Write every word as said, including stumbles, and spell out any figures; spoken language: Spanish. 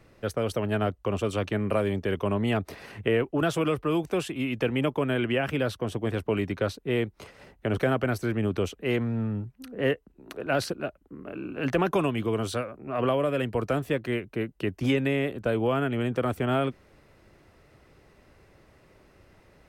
Ha estado esta mañana con nosotros aquí en Radio Intereconomía. Eh, una sobre los productos y, y termino con el viaje y las consecuencias políticas, eh, que nos quedan apenas tres minutos. Eh, eh, las, la, el tema económico, que nos habla ahora de la importancia que, que, que tiene Taiwán a nivel internacional.